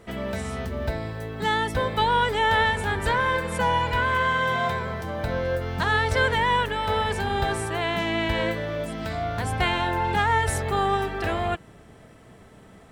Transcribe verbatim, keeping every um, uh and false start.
Les bombolles ens enceguem, ajudeu-nos, ocells, estem descontrolats.